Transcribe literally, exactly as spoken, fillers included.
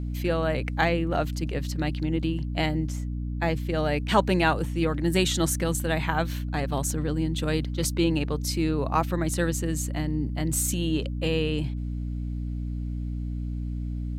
I feel like I love to give to my community, and I feel like helping out with the organizational skills that I have, I've also really enjoyed just being able to offer my services and, and see a